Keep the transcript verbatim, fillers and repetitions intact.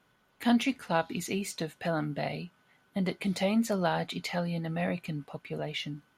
Country Club is east of Pelham Bay, and it contains a large Italian-American population.